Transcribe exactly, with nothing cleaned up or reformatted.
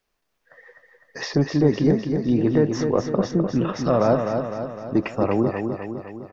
Assensi-agi yegla-d s waṭas n lexsarat deg terwiḥt.